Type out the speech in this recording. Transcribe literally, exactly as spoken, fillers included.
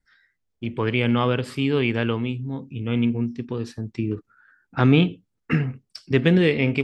y podría no haber sido y da lo mismo y no hay ningún tipo de sentido. A mí, depende de en qué